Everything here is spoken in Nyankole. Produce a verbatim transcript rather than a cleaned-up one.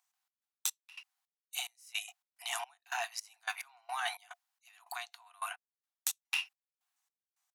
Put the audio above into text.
Ensi nimwe aha bisinga by'omu mwanya ebirikwetoroora.